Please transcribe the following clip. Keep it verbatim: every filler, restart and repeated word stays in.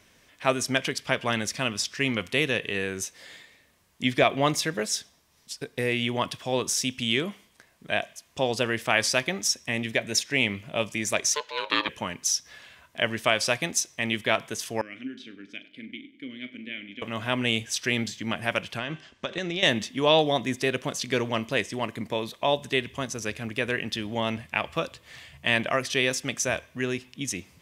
How this metrics pipeline is kind of a stream of data is you've got one service, uh, you want to pull its C P U, that pulls every five seconds, and you've got the stream of these like C P U data points every five seconds, and you've got this for one hundred servers that can be going up and down. You don't know how many streams you might have at a time, but in the end, you all want these data points to go to one place. You want to compose all the data points as they come together into one output, and ArcsJS makes that really easy.